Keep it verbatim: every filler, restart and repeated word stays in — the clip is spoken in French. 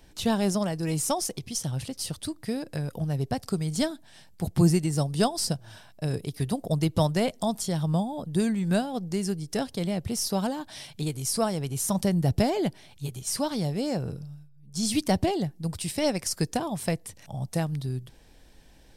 Tu as raison, l'adolescence. Et puis, ça reflète surtout qu'on euh, n'avait pas de comédiens pour poser des ambiances euh, et que donc, on dépendait entièrement de l'humeur des auditeurs qui allaient appeler ce soir-là. Et il y a des soirs, il y avait des centaines d'appels. Il y a des soirs, il y avait euh, dix-huit appels. Donc, tu fais avec ce que tu as, en fait, en termes de... de